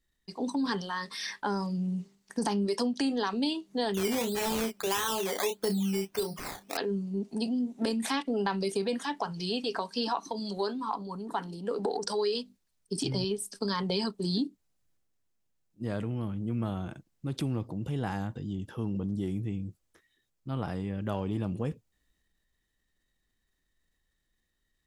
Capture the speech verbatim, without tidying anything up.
Cũng không hẳn là um, dành về thông tin lắm ấy, nên là nếu mà nghe cloud rồi open kiểu những bên khác nằm về phía bên khác quản lý thì có khi họ không muốn, mà họ muốn quản lý nội bộ thôi ấy. Thì chị ừ. thấy phương án đấy hợp lý. Dạ đúng rồi, nhưng mà nói chung là cũng thấy lạ, tại vì thường bệnh viện thì nó lại đòi đi làm web.